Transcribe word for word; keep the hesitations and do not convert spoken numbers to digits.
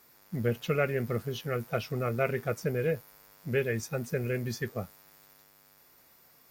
Bertsolarien profesionaltasuna aldarrikatzen ere, bera izan zen lehenbizikoa.